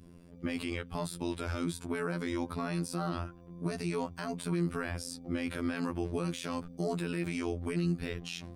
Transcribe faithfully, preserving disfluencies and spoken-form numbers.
making it possible to host wherever your clients are. Whether you're out to impress, make a memorable workshop, or deliver your winning pitch,